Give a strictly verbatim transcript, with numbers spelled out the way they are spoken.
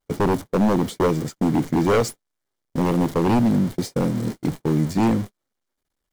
который во многом связан с книгой «Экклезиаст», наверное, по времени написания и по идеям.